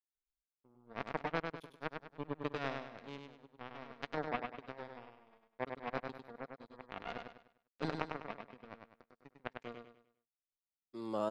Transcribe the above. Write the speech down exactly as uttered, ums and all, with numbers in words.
كله كده ايه محتوى بعد كده برضه مرات دي خبرات تدل على ايه اللي حصل بعد كده؟ حسيت انك ما